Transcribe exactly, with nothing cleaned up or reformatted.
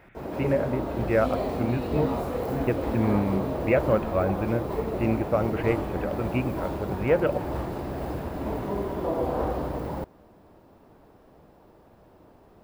Szene erlebt, in der Aktionismus jetzt im wertneutralen Sinne den Gefangen beschädigt wird. Also im Gegenteil, es wurde sehr, sehr oft.